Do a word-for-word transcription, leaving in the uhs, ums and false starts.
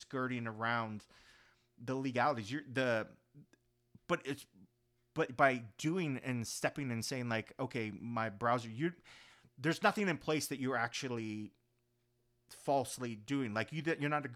skirting around the legalities. You're the, but it's, but by doing and stepping and saying like, okay, my browser, you, there's nothing in place that you're actually falsely doing. Like you, you're not